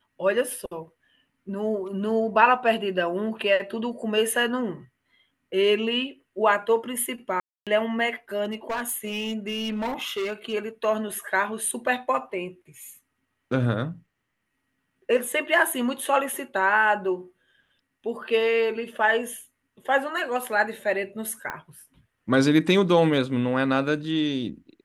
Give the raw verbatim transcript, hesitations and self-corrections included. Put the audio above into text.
Olha só, no, no Bala Perdida um, que é tudo, o começo é no um. Ele, o ator principal, ele é um mecânico assim de mão cheia que ele torna os carros super potentes. Aham. Ele sempre é assim, muito solicitado, porque ele faz, faz um negócio lá diferente nos carros. Mas ele tem o dom mesmo, não é nada de